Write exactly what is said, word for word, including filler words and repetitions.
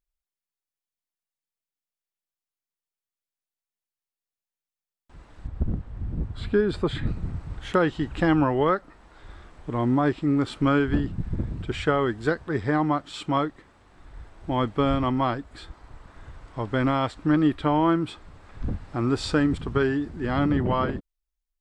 Excuse the sh shaky camera work, but I'm making this movie to show exactly how much smoke my burner makes. I've been asked many times, and this seems to be the only way